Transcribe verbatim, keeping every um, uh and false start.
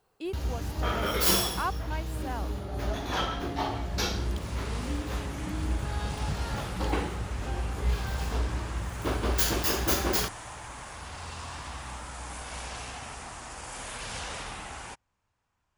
It was time to up myself.